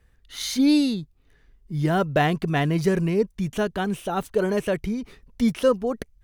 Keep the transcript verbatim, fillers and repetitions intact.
शी! या बँक मॅनेजरने तिचा कान साफ करण्यासाठी तिचं बोट